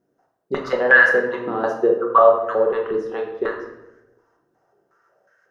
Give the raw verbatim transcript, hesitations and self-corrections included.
The General Assembly passed the above noted restrictions.